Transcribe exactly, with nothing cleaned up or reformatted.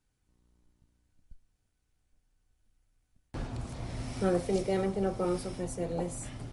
No, definitivamente no podemos ofrecerles